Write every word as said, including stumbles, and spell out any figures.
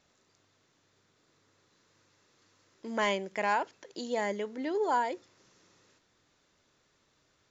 minecraft я люблю лай